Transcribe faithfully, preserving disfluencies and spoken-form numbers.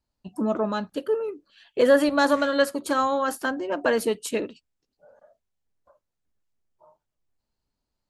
como romántica. me- Esa sí más o menos la he escuchado bastante y me pareció chévere.